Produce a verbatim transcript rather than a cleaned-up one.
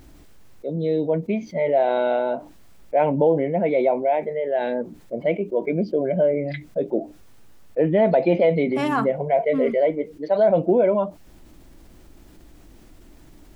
giống như One Piece hay là Dragon Ball thì nó hơi dài dòng ra, cho nên là mình thấy cái của Kimetsu nó hơi hơi cục. Nếu bà chưa xem thì, thì, thì hôm nào xem ừ. để thấy sắp tới phần cuối rồi đúng không?